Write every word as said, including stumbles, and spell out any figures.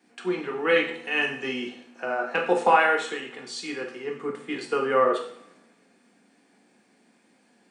between the rig and the uh, amplifier, so you can see that the input V S W R is